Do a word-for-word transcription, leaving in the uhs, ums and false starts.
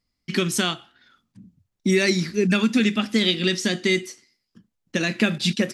comme ça. Et là, il- Naruto, il est par terre, il relève sa tête. T'as la cape du quatre